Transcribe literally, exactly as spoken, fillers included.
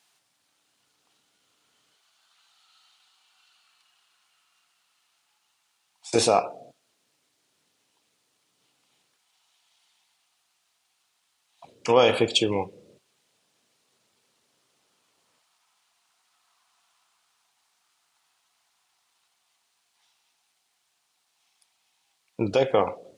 C'est ça. Ouais, effectivement. D'accord.